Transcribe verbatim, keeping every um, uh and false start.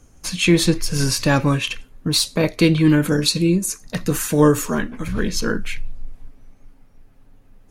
Massachusetts has established respected universities at the forefront of research.